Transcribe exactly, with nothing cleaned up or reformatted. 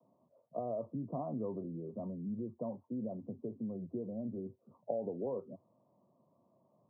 uh, a few times over the years. I mean, you just don't see them consistently give Andrews all the work.